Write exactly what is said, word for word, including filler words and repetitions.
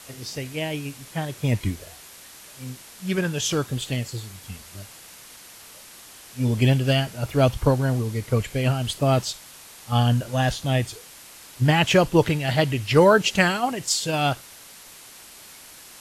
that you say, yeah, you, you kind of can't do that. I mean, even in the circumstances of the team. But you will get into that uh, throughout the program. We will get Coach Boeheim's thoughts on last night's matchup. Looking ahead to Georgetown, it's uh,